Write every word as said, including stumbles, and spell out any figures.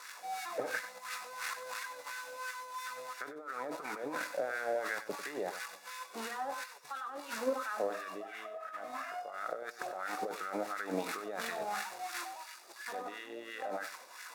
Kan orangnya tumben eh, agak putih ya. Iya, kalau libur kan. Oh jadi anak sekolah, eh, sekolah kebetulan hari Minggu ya. Jadi anak